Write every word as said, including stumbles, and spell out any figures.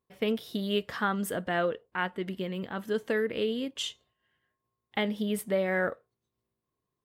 I think he comes about at the beginning of the Third Age, and he's there